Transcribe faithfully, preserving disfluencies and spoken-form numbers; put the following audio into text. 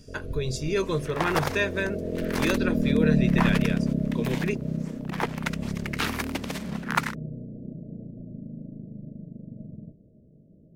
Coincidió con su hermano Stephen y otras figuras literarias, como Chris.